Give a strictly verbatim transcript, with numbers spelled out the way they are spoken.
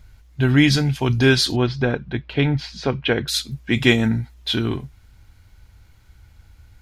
The reason for this was that the king's subjects began to